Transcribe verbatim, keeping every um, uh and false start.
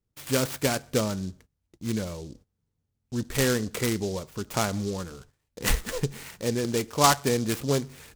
just got done, you know, repairing cable for Time Warner. And then they clocked in, just went,